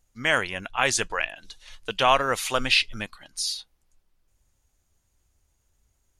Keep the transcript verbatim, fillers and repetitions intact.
Marion Isebrand, the daughter of Flemish immigrants.